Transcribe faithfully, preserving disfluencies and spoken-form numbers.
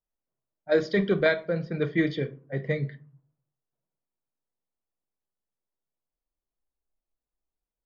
I'll stick to backpens in the future, I think.